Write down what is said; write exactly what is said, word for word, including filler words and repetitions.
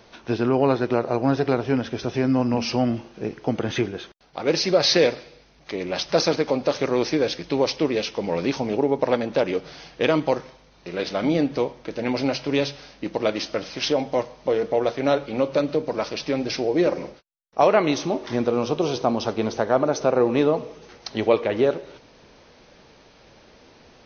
Desde luego, las declar- algunas declaraciones que está haciendo no son eh, comprensibles. A ver si va a ser que las tasas de contagio reducidas que tuvo Asturias, como lo dijo mi grupo parlamentario, eran por el aislamiento que tenemos en Asturias y por la dispersión poblacional y no tanto por la gestión de su gobierno. Ahora mismo, mientras nosotros estamos aquí en esta Cámara, está reunido, igual que ayer,